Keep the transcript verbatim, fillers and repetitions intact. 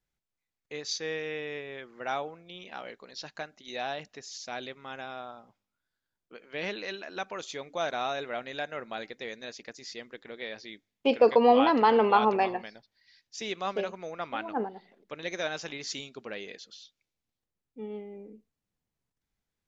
Ese brownie, a ver, con esas cantidades te sale para... ¿Ves el- el- la porción cuadrada del brownie, la normal que te venden así casi siempre? Creo que es así, Sí, creo co- que como una cuatro por mano más o cuatro más o menos. menos. Sí, más o menos Sí, como una como una mano. mano. Ponele que te van a salir cinco por ahí de esos. Mm,